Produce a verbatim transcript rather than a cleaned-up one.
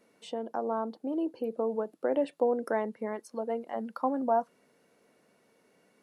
alarmed many people with British-born grandparents living in Commonwealth countries.